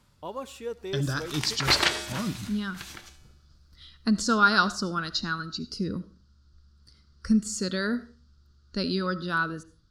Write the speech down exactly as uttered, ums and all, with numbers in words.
And that it's just fun. Yeah. And so I also want to challenge you too. Consider that your job is